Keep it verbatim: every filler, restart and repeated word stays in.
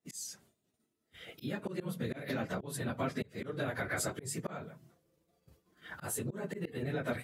Y ya podemos pegar el altavoz en la parte inferior de la carcasa principal. Asegúrate de tener la tarjeta